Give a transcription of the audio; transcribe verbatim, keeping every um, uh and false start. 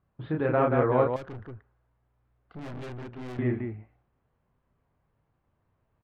considerava erótico, tinha medo de ele